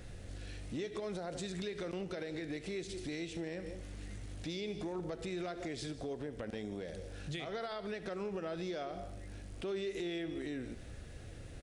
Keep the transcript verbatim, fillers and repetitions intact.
ये कौन सा हर चीज के लिए कानून करेंगे? देखिए इस देश में तीन करोड़ बत्तीस लाख केसेस कोर्ट में पेंडिंग हुए हैं। अगर आपने कानून बना दिया तो ये, ये